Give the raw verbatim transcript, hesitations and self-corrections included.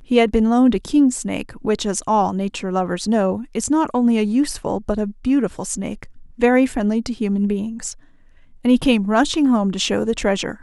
He had been loaned a king snake, which, as all nature lovers know, is not only a useful but a beautiful snake, very friendly to human beings. And he came rushing home to show the treasure.